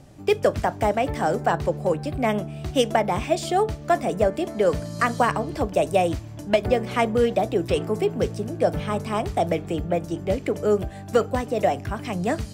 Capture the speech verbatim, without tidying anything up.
Tiếp tục tập cai máy thở và phục hồi chức năng. Hiện bà đã hết sốt, có thể giao tiếp được, ăn qua ống thông dạ dày. Bệnh nhân hai mươi đã điều trị Covid mười chín gần hai tháng tại Bệnh viện Bệnh nhiệt đới Trung ương, vượt qua giai đoạn khó khăn nhất.